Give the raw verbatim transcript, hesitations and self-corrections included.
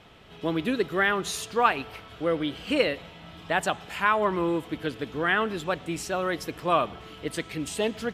When we do the ground strike, where we hit, that's a power move because the ground is what decelerates the club. It's a concentric